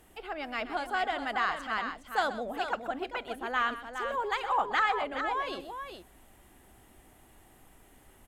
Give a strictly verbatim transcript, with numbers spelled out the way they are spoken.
ทำยังไงเพอร์เซอร์เดินมาด่าฉันเสิร์ฟหมูให้กับคนที่เป็นอิสลามฉันโดนไล่ออกได้เลยนะเว้ย